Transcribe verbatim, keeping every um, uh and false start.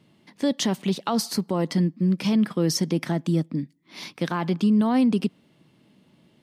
wirtschaftlich auszubeutenden Kenngröße degradierten. Gerade die neuen Digitalisierungen